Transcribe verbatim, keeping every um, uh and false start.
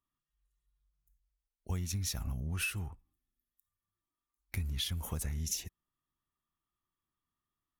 我已经想了无数跟你生活在一起。